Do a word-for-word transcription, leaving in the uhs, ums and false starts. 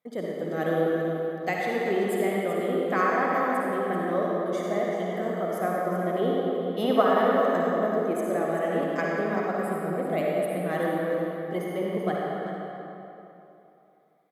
చెందుతున్నారు. దక్షిణ క్వీన్స్లాండ్లోని తారాటౌన్ సమీపంలో బుష్ఫైర్ ఇంకా కొనసాగుతోందని, ఈ వారంలో అదుపులోకి తీసుకురావాలని అగ్నిమాపక సిబ్బంది ప్రయత్నిస్తున్నారు. బ్రిస్బేన్కు